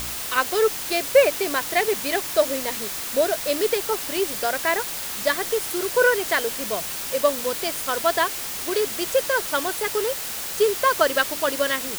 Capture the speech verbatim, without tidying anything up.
आगरु केबे एते मात्रा रे विरक्त होई नाही। मोर एमिते एक फ्रिज दरकार जहा कि सुरखुरो रे चालुथिबो एवं मोते सर्वदा गुडी विचित्र समस्या को नै चिंता करबा को पड़िबो नाही।